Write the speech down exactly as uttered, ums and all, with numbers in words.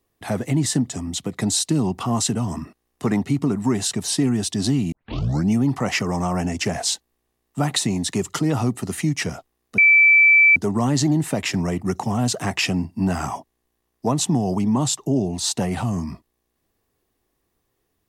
have any symptoms but can still pass it on, putting people at risk of serious disease, renewing pressure on our N H S. Vaccines give clear hope for the future, but the rising infection rate requires action now. Once more, we must all stay home.